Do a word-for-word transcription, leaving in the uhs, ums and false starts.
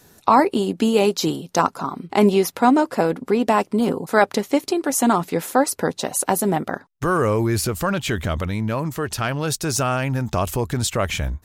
R E B A G dot com, and use promo code REBAGNEW for up to fifteen percent off your first purchase as a member. Burrow is a furniture company known for timeless design and thoughtful construction,